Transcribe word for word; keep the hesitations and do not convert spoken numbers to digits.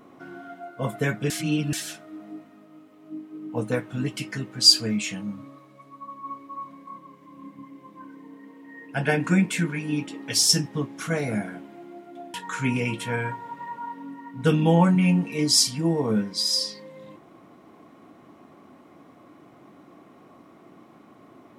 of their belief, of their political persuasion. And I'm going to read a simple prayer to Creator. The morning is yours.